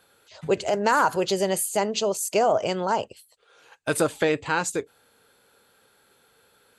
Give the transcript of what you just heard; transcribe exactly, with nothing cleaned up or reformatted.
which and math, which is an essential skill in life. That's a fantastic